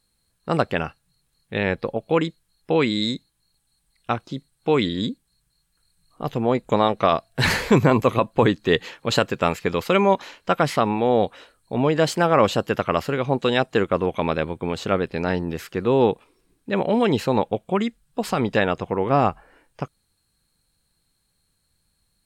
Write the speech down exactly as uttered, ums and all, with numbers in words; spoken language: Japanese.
なんだっけな。えっと、怒りっぽい、秋っぽい、あともう一個なんか、なんとかっぽいっておっしゃってたんですけど、それも、たかしさんも思い出しながらおっしゃってたから、それが本当に合ってるかどうかまでは僕も調べてないんですけど、でも主にその怒りっぽさみたいなところが、